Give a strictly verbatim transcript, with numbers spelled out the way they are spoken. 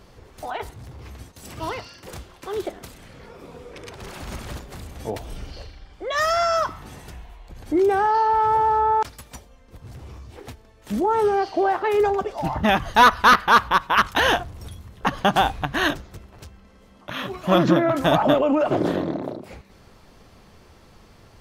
Ôi. Ôi. Ôi trời. Oh. No! No! Why nakuha kayo ng abi? Oh.